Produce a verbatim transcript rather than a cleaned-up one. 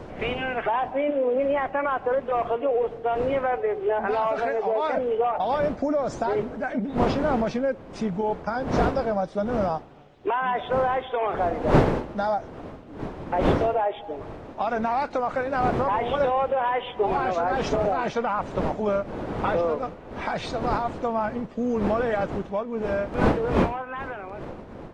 این این اصلا مسئله داخلی استانیه و آقا این پول است. ماشین ماشین تیگو پنج چند قیمت شده نمیدونم. من هشتاد و هشت تومن خریدم. نه هشتاد و هشت تومن. آره نود تومن خرید نود تومن. هشتاد و هشت تومن. هشتاد و هفت تومن خوبه. هشتاد و هفت تومن این پول مال هیئت فوتبال بوده.